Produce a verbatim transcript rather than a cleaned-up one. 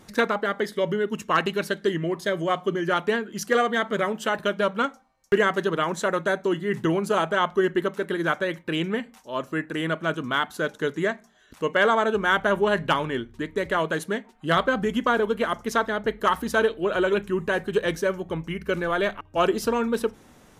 साथ आप यहाँ पे इस लॉबी में कुछ पार्टी कर सकते हो, इमोट्स हैं वो आपको मिल जाते हैं। इसके अलावा यहाँ पे राउंड स्टार्ट करते हैं अपना। फिर यहाँ पे जब राउंड स्टार्ट होता है तो ये ड्रोन से आता है, आपको ये पिकअप करके लेके जाता है एक ट्रेन में, और फिर ट्रेन अपना जो मैप सर्च करती है। तो पहला हमारा जो मैप है वो है डाउन हिल। देखते हैं क्या होता है इसमें। यहाँ पे आप देख ही पा रहे होगे कि आपके साथ यहाँ पे काफी सारे और अलग अलग क्यूट टाइप के जो एग्स है वो कंप्लीट करने वाले हैं, और इस राउंड में से